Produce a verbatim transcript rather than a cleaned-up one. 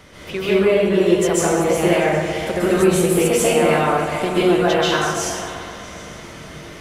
If you really believe that someone is there for the reasons they say they are, then you have a chance.